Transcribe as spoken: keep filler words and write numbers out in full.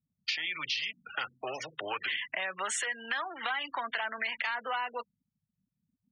cheiro de ovo podre. É, você não vai encontrar no mercado água